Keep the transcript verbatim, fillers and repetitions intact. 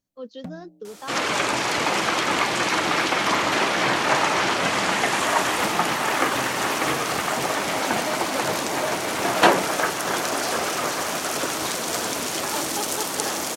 我觉得得到